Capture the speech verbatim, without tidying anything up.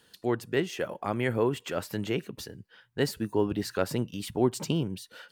Sports Biz Show. I'm your host, Justin Jacobson. This week we'll be discussing esports teams.